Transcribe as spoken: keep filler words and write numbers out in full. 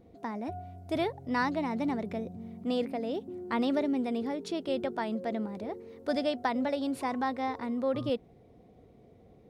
பாலர் திரு நாகநாதன் அவர்கள். நேர்களே, அனைவரும் இந்த நிகழ்ச்சியை கேட்டு பயன்பெறுமாறு புதுகை பண்பலையின் சார்பாக அன்போடு கேட்டு